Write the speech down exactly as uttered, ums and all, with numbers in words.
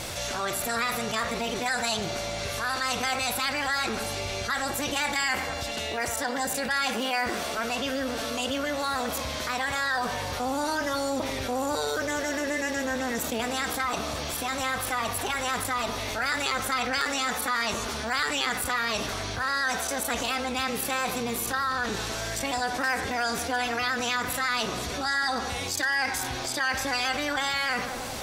Oh, it still hasn't got the big building. Oh my goodness, everyone, huddle together. We're still, we'll survive here. Or maybe we, maybe we won't. I don't know. Oh no, oh no, no, no, no, no, no, no, no, no. Stay on the outside, stay on the outside, stay on the outside. Around the outside, around the outside, around the outside. Oh, it's just like Eminem says in his song. Trailer Park Girls going around the outside. Whoa, sharks, sharks are everywhere.